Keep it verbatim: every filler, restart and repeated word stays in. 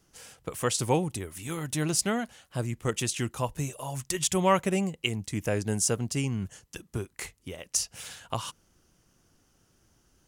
But first of all, dear viewer, dear listener, have you purchased your copy of Digital Marketing in two thousand seventeen, the book, yet? Uh,